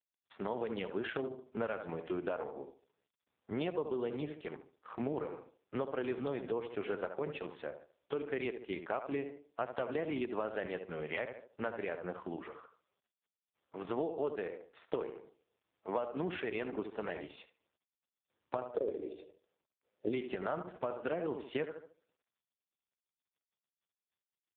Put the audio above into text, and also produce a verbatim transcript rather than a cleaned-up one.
снова не вышел на размытую дорогу. Небо было низким, хмурым, но проливной дождь уже закончился, только редкие капли оставляли едва заметную рябь на грязных лужах. «Взводы, стой! В одну шеренгу становись!» Построились. Лейтенант поздравил всех